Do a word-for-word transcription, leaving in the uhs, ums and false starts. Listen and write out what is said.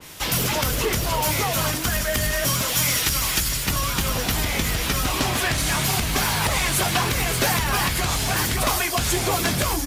Tell me what you gonna do.